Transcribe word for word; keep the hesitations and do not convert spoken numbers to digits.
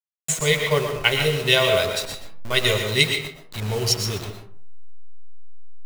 fue con Allen The Avalanche, Major League y Moose Blood.